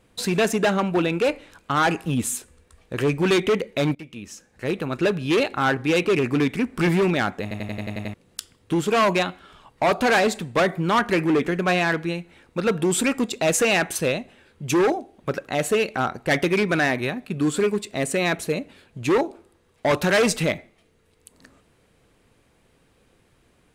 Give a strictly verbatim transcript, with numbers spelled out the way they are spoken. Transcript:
सीधा सीधा हम बोलेंगे are is, regulated entities, right, मतलब ये आरबीआई के रेगुलेटरी प्रीव्यू में आते हैं। दूसरा हो गया authorised but not regulated by RBI, मतलब दूसरे कुछ ऐसे एप्स है जो, मतलब ऐसे कैटेगरी बनाया गया कि दूसरे कुछ ऐसे एप्स है जो ऑथराइज्ड है